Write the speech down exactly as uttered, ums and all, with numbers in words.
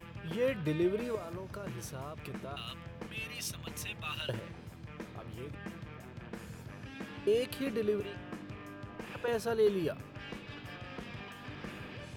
ये डिलीवरी वालों का हिसाब किताब मेरी समझ से बाहर है। अब ये एक ही डिलीवरी पैसा ले लिया।